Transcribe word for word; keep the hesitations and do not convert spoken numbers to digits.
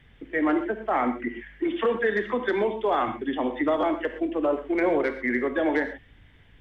I manifestanti, il fronte degli scontri è molto ampio, diciamo, si va avanti appunto da alcune ore qui. Ricordiamo che